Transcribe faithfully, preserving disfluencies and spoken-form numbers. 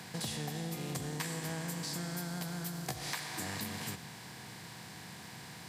주님은 항상 나를